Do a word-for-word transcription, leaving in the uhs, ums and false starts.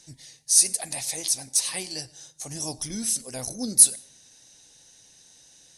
Sind an der Felswand Teile von Hieroglyphen oder Runen zu